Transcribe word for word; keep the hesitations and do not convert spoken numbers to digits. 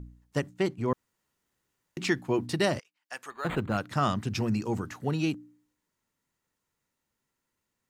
that fit your... Get your quote today at Progressive dot com to join the over twenty-eight...